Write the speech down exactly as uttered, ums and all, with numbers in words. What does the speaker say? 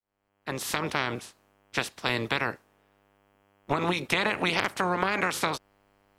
and sometimes just plain bitter. When we get it, we have to remind ourselves